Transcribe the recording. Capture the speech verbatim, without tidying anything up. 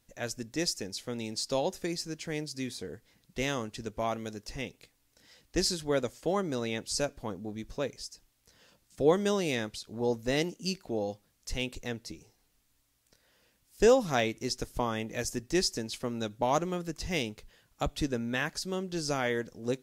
as the distance from the installed face of the transducer down to the bottom of the tank. This is where the four milliamp set point will be placed. four milliamps will then equal tank empty. Fill height is defined as the distance from the bottom of the tank up to the maximum desired liquid